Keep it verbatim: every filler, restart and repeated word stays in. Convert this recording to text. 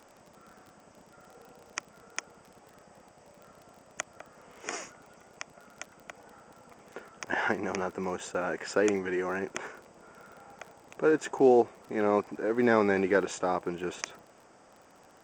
I know, not the most uh, exciting video, right? But it's cool, you know, every now and then you gotta stop and just